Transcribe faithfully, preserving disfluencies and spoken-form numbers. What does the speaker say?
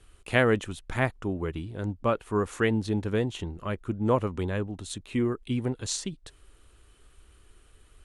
Carriage was packed already, and but for a friend's intervention I could not have been able to secure even a seat.